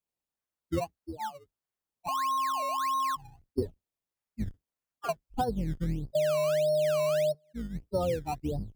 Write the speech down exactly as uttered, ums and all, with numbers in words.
Sorry about that.